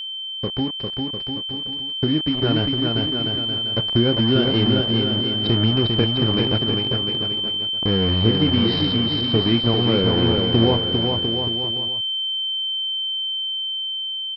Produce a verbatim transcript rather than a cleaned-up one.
Følgebilerne der kører videre ind til minus fem kilometer. Øh, heldigvis så vi ikke nogen store